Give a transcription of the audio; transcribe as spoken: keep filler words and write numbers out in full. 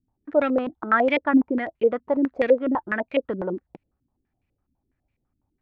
പുറമെ ആയിരക്കണക്കിന് ഇടത്തരം ചെറുകിട അണക്കെട്ടുകളും